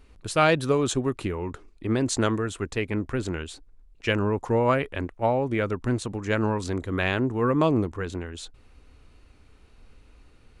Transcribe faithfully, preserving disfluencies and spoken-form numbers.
Besides those who were killed, immense numbers were taken prisoners. General Croy and all the other principal generals in command were among the prisoners.